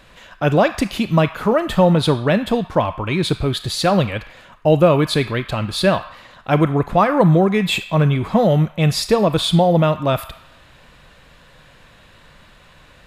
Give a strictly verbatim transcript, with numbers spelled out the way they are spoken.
I'd like to keep my current home as a rental property as opposed to selling it, although it's a great time to sell. I would require a mortgage on a new home and still have a small amount left